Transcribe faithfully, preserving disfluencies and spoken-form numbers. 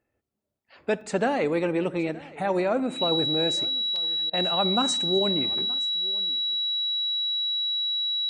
But today we're going to be looking at how we overflow with mercy. And I must warn you